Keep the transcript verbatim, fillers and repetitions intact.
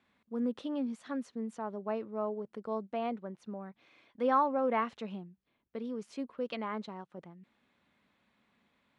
When the king and his huntsmen saw the white roe with the gold band once more, they all rode after him, but he was too quick and agile for them.